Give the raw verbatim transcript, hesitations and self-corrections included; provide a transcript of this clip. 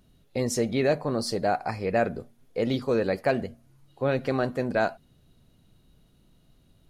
Enseguida conocerá a Gerardo, el hijo del alcalde, con el que mantendrá